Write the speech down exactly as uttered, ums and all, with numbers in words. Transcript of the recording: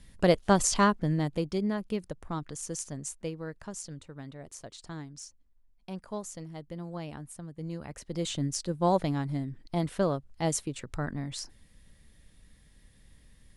But it thus happened that they did not give the prompt assistance they were accustomed to render at such times, and Coulson had been away on some of the new expeditions devolving on him and Philip as future partners.